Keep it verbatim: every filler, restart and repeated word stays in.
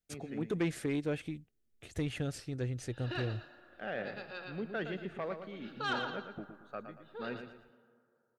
Sim, Ficou muito sim. bem feito. Eu acho que, que tem chance sim da gente ser campeão. É, muita gente fala que um ano é pouco, sabe? Mas